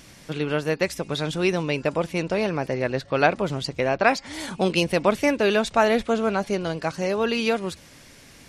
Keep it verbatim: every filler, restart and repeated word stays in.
Los libros de texto pues han subido un veinte por ciento y el material escolar pues no se queda atrás, un quince por ciento, y los padres pues van haciendo encaje de bolillos, buscando